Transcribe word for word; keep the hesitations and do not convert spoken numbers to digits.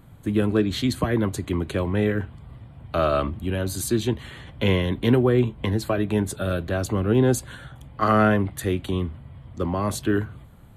The young lady she's fighting, I'm taking Mikael Mayer, um, unanimous decision. And Inoue, in his fight against uh, Das Marinas, I'm taking the monster,